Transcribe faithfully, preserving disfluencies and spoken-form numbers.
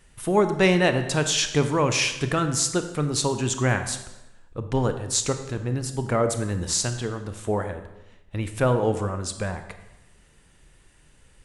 Before the bayonet had touched Gavroche, the gun slipped from the soldier's grasp. A bullet had struck the municipal guardsman in the center of the forehead, and he fell over on his back.